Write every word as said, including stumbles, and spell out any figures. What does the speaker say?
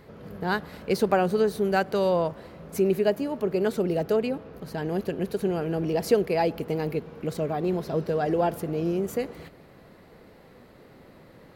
¿tá? Eso para nosotros es un dato significativo porque no es obligatorio, o sea, no esto, no esto es una, una obligación que hay, que tengan que los organismos autoevaluarse en el índice.